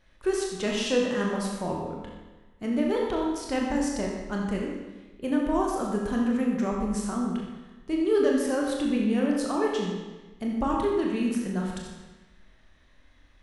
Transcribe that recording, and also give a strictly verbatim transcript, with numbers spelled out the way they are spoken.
Chris gestured Amos forward, and they went on step by step until, in a pause of the thundering dropping sound, they knew themselves to be near its origin and parted the reeds enough to